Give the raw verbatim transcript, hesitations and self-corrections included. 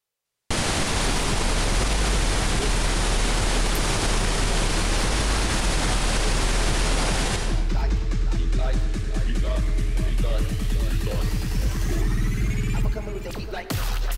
I'ma come in with the heat like